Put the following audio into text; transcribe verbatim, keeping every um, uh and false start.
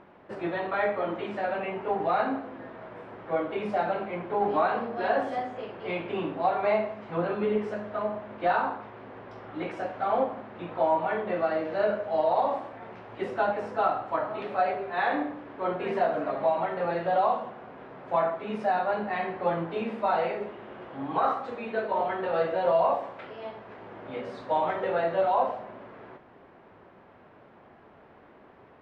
is given by twenty-seven into one, twenty-seven into one plus eighteen। और मैं theorem भी लिख सकता हूँ, क्या लिख सकता हूँ कि कॉमन डिवाइजर ऑफ किसका किसका forty-five एंड twenty-seven का, common divisor of forty-seven and twenty-five must be the common divisor of, yes, common divisor of